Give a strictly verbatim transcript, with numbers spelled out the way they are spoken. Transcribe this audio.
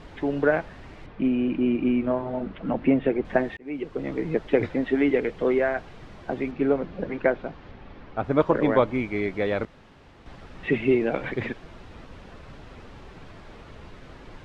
chumbra y, y, y no, no piensa que está en Sevilla, coño, que, hostia, que estoy en Sevilla, que estoy a, a cien kilómetros de mi casa. Hace mejor Pero tiempo bueno. aquí que, que allá arriba. Sí, sí, la verdad.